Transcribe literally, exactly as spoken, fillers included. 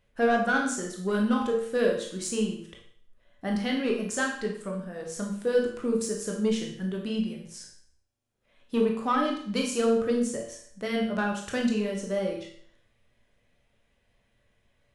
Her advances were not at first received, and Henry exacted from her some further proofs of submission and obedience. He required this young princess, then about twenty years of age,